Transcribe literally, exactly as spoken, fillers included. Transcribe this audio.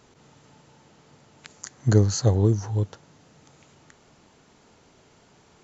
голосовой ввод